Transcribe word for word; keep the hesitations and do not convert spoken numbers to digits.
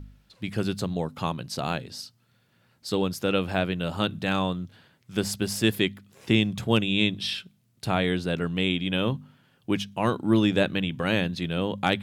because it's a more common size. So instead of having to hunt down the specific thin twenty inch tires that are made, you know, which aren't really that many brands, you know, I